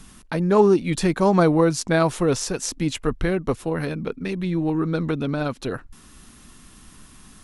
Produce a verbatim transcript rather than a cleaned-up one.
I know that you take all my words now for a set speech prepared beforehand, but maybe you will remember them after.